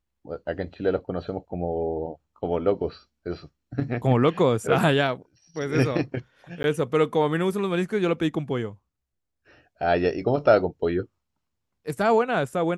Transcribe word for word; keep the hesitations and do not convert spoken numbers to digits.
Bueno, acá en Chile los conocemos como, como locos, eso. Como locos. Pero, Ah, ya, pues eso. Eso, pero como a mí no me gustan los mariscos, yo lo pedí con pollo. ah, ya. ¿Y cómo estaba con pollo? Estaba buena, estaba buena.